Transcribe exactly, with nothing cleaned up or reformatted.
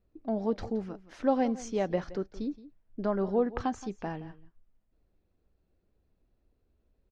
On retrouve Florencia Bertotti dans le rôle principal.